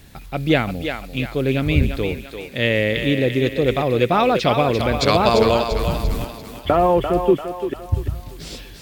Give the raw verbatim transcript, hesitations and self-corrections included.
Abbiamo in collegamento eh, il direttore Paolo De Paola. Ciao Paolo, ben trovato. Ciao Paolo. Ciao, ciao a tutti.